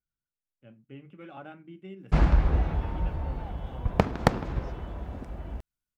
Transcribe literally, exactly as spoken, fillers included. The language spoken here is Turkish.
Yani benimki böyle R and B değil de yine